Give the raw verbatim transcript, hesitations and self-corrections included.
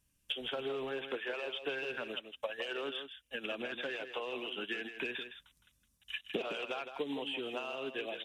Un saludo muy especial a ustedes, a los compañeros en la mesa y a todos los oyentes. La verdad, conmocionado y devastado